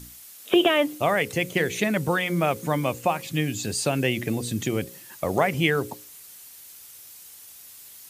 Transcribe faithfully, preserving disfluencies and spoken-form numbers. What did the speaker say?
See you guys. All right, take care. Shannon Bream uh, from uh, Fox News this Sunday. You can listen to it uh, right here.